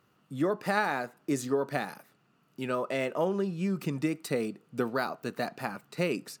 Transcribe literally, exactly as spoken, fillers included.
your path is your path, you know, and only you can dictate the route that that path takes.